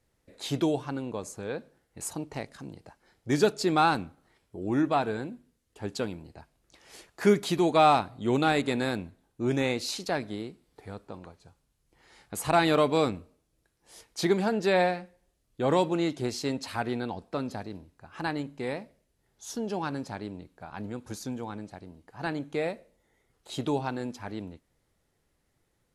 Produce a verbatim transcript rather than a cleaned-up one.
기도하는 것을 선택합니다. 늦었지만 올바른 결정입니다. 그 기도가 요나에게는 은혜의 시작이 되었던 거죠. 사랑 여러분, 지금 현재 여러분이 계신 자리는 어떤 자리입니까? 하나님께 순종하는 자리입니까? 아니면 불순종하는 자리입니까? 하나님께 기도하는 자리입니까?